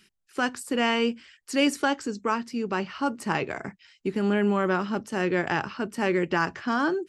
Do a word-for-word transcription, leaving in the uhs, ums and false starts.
flex today. Today's flex is brought to you by Hubtiger. You can learn more about Hubtiger at hubtiger dot com.